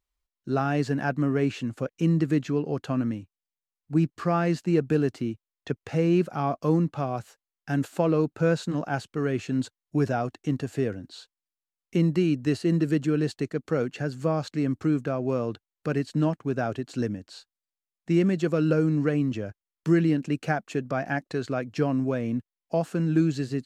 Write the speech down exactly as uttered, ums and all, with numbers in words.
lies an admiration for individual autonomy. We prize the ability to pave our own path and follow personal aspirations without interference. Indeed, this individualistic approach has vastly improved our world, but it's not without its limits. The image of a lone ranger, brilliantly captured by actors like John Wayne, often loses its